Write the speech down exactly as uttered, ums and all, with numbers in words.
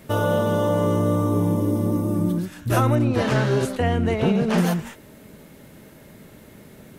Harmony and understanding.